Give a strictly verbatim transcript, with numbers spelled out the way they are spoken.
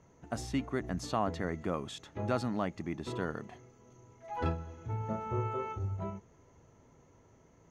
A secret and solitary ghost doesn't like to be disturbed.